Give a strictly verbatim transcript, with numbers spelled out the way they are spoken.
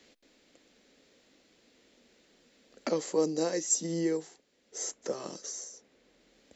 афанасьев стас